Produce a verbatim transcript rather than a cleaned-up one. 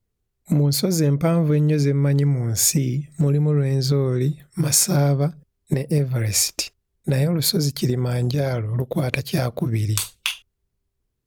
Mu nsozi empanvu ennyo ze mmanyi mu nsi mulimu Rwenzori, Masaba ne Everest, naye olusozi Kilimanjaro lukwata kyakubiri.